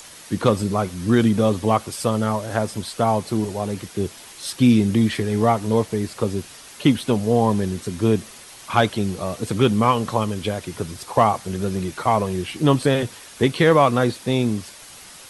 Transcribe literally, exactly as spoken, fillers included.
because it like really does block the sun out. It has some style to it while they get to ski and do shit. They rock North Face because it keeps them warm, and it's a good hiking. Uh, it's a good mountain climbing jacket because it's cropped and it doesn't get caught on your shit. You know what I'm saying? They care about nice things